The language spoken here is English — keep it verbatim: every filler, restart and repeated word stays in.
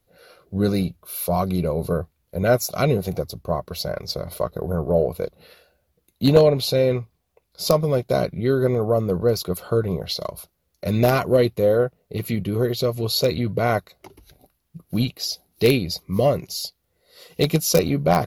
really foggied over. And that's, I don't even think that's a proper sentence. Uh, fuck it, we're going to roll with it. You know what I'm saying? Something like that, you're going to run the risk of hurting yourself. And that right there, if you do hurt yourself, will set you back weeks, days, months. It could set you back